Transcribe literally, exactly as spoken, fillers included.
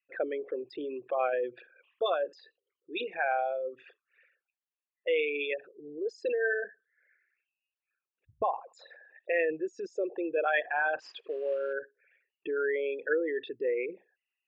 coming from Team five, but we have a listener thought, and this is something that I asked for during earlier today